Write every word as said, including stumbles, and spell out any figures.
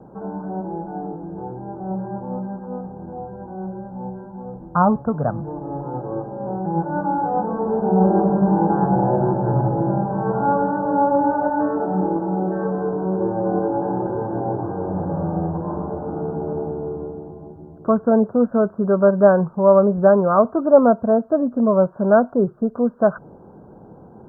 Autogram. Poštovani slušalci, dobar dan. U ovom izdanju Autograma predstavit ćemo vas sonate iz ciklusa